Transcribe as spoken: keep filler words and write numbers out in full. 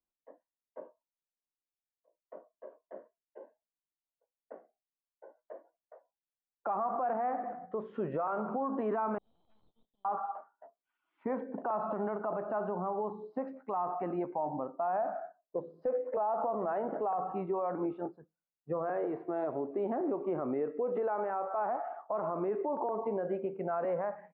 कहां पर है? तो सुजानपुर टीरा में फिफ्थ का स्टैंडर्ड का बच्चा जो है वो सिक्स्थ क्लास के लिए फॉर्म भरता है। तो सिक्स्थ क्लास और नाइन्थ क्लास की जो एडमिशन जो है इसमें होती हैं, जो कि हमीरपुर जिला में आता है। और हमीरपुर कौन सी नदी के किनारे है?